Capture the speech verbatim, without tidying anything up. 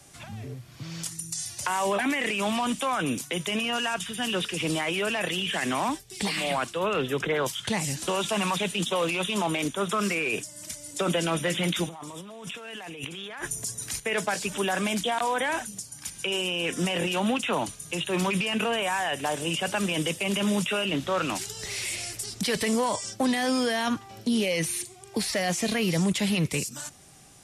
Ahora me río un montón. He tenido lapsos en los que se me ha ido la risa, ¿no? Claro. Como a todos, yo creo. Claro. Todos tenemos episodios y momentos donde, donde nos desenchufamos mucho de la alegría, pero particularmente ahora eh, me río mucho. Estoy muy bien rodeada. La risa también depende mucho del entorno. Yo tengo una duda y es, usted hace reír a mucha gente.